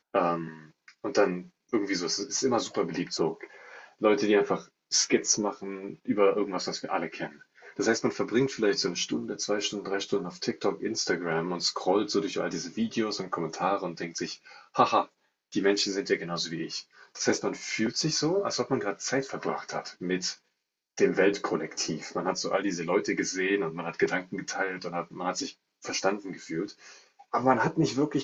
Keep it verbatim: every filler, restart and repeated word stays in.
Ähm, und dann irgendwie so, es ist immer super beliebt, so Leute, die einfach Skits machen über irgendwas, was wir alle kennen. Das heißt, man verbringt vielleicht so eine Stunde, zwei Stunden, drei Stunden auf TikTok, Instagram und scrollt so durch all diese Videos und Kommentare und denkt sich, haha, die Menschen sind ja genauso wie ich. Das heißt, man fühlt sich so, als ob man gerade Zeit verbracht hat mit dem Weltkollektiv. Man hat so all diese Leute gesehen und man hat Gedanken geteilt und hat, man hat sich verstanden gefühlt. Aber man hat nicht wirklich